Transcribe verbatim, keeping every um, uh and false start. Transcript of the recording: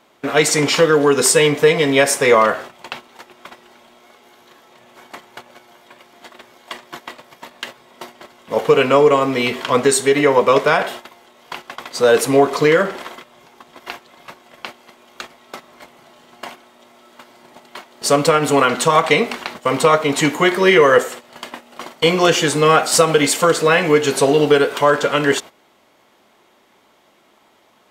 and icing sugar were the same thing, and yes, they are. I'll put a note on the on this video about that so that it's more clear. Sometimes when I'm talking, if I'm talking too quickly or if English is not somebody's first language, it's a little bit hard to understand.